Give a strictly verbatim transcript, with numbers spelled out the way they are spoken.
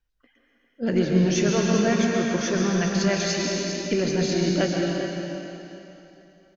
La disminució del comerç proporciona un exèrcit i les necessitats lluny.